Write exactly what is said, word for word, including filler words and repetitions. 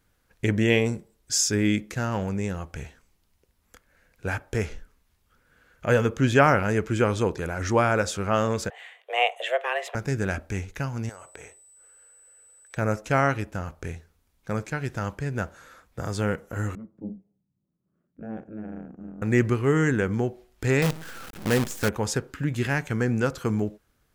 Eh bien, c'est quand on est en paix. La paix. Alors, il y en a plusieurs, hein? Il y a plusieurs autres. Il y a la joie, l'assurance. Mais je veux parler ce matin de la paix. Quand on est en paix. Quand notre cœur est en paix. Quand notre cœur est en paix dans, dans un... un... En hébreu, le mot paix, même c'est un concept plus grand que même notre mot